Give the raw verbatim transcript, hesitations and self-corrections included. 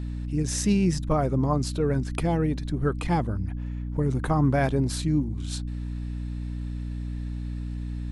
He is seized by the monster and carried to her cavern, where the combat ensues.